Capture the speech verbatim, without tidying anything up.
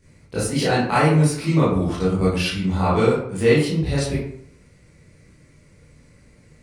dass ich ein eigenes Klimabuch darüber geschrieben habe, welchen Perspektiven